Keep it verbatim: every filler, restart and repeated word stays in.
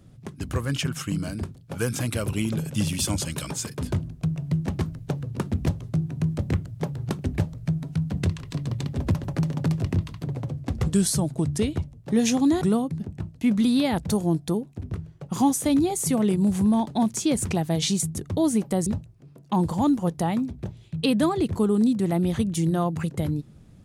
The Provincial Freeman, vingt-cinq avril dix-huit cent cinquante-sept. De son côté, le journal Globe, publié à Toronto, renseignait sur les mouvements anti-esclavagistes aux États-Unis, en Grande-Bretagne et dans les colonies de l'Amérique du Nord britannique.